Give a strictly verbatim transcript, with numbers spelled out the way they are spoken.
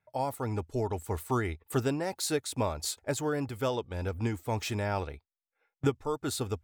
offering the portal for free for the next six months as we're in development of new functionality. The purpose of the